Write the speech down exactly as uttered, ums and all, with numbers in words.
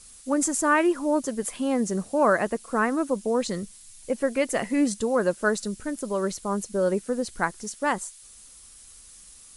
When society holds up its hands in horror at the crime of abortion, it forgets at whose door the first and principal responsibility for this practice rests.